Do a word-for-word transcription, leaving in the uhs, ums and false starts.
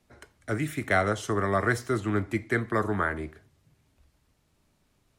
Edificada sobre les restes d'un antic temple romànic.